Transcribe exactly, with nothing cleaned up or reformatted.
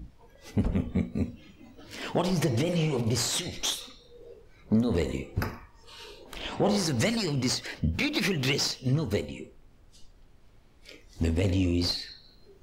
What is the value of this suit? No value. What is the value of this beautiful dress? No value. The value is